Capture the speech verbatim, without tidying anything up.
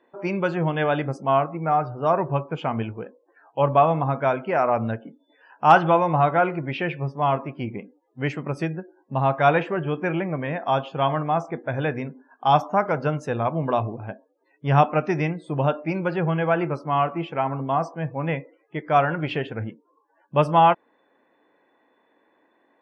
तीन बजे होने वाली भस्म आरती में आज हजारों भक्त शामिल हुए और बाबा महाकाल की आराधना की। आज बाबा महाकाल की विशेष भस्म आरती की गई। विश्व प्रसिद्ध महाकालेश्वर ज्योतिर्लिंग में आज श्रावण मास के पहले दिन आस्था का जन सैलाब उमड़ा हुआ है। यहाँ प्रतिदिन सुबह तीन बजे होने वाली भस्म आरती श्रावण मास में होने के कारण विशेष रही। भस्म आरती